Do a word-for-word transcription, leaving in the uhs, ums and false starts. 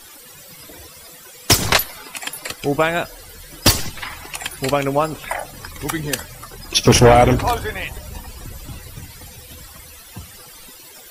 Wall banger. Wall banged him once. Moving here. Just push right at him. Closing in.